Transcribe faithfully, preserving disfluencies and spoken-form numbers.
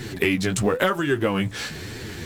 agents, wherever you're going.